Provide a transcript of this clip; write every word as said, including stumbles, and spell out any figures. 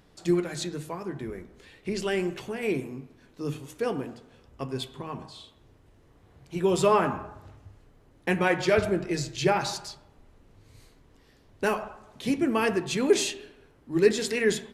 Do what I see the Father doing. He's laying claim to the fulfillment of this promise. He goes on, and my judgment is just. Now, keep in mind that Jewish religious leaders